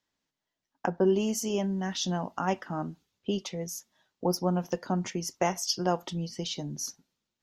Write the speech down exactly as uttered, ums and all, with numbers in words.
A Belizean national icon, Peters was one of the country's best-loved musicians.